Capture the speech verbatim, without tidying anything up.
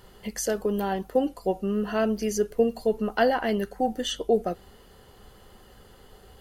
hexagonalen Punktgruppen haben diese Punktgruppen alle eine kubische Oberfläche.